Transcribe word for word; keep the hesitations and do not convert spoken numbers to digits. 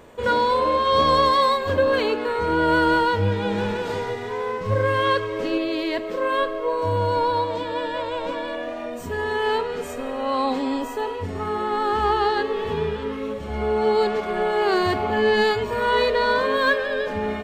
น้องด้วยกันรักเกียรติรักวงเสริมส่งสัมพันธ์ทูลเถิดเมืองไทยนั้น